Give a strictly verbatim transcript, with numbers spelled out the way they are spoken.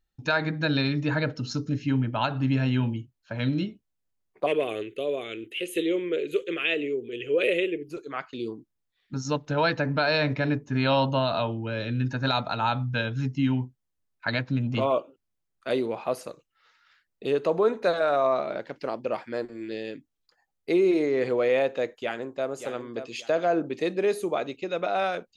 ممتعة جدا لان دي حاجة بتبسطني في يومي، بعدي بيها يومي، فاهمني؟ طبعا طبعا، تحس اليوم زق معاه، اليوم الهوايه هي اللي بتزق معاك اليوم. بالظبط. هوايتك بقى ايا كانت رياضة او ان انت تلعب العاب فيديو، حاجات من دي. اه، ايوه حصل. إيه طب وانت يا كابتن عبد الرحمن، ايه هواياتك؟ يعني انت مثلا بتشتغل بتدرس وبعد كده بقى